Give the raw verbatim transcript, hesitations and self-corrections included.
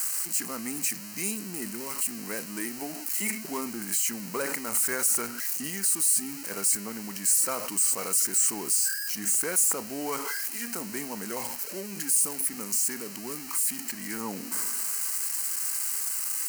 definitivamente bem melhor que um Red Label, e quando existia um Black na festa, isso sim era sinônimo de status para as pessoas, de festa boa e de também uma melhor condição financeira do anfitrião.